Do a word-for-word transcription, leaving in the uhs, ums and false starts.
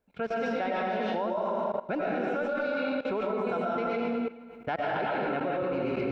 Interesting dimension was when the research team showed me something that I could never believe.